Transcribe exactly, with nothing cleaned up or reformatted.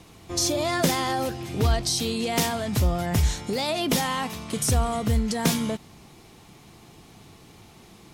Chill out, what she yelling for? Lay back, it's all been done before.